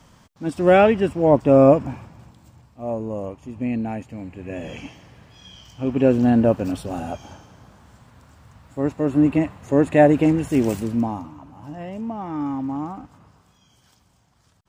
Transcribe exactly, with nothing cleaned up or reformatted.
Mister Rowdy just walked up. Oh look, she's being nice to him today. Hope he doesn't end up in a slap. First person he came, first cat he came to see was his mama. Hey mama.